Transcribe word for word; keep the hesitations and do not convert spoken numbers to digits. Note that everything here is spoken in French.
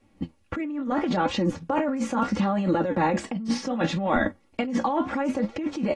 premium luggage options, buttery soft Italian leather bags, and so much more. And is all priced at fifty to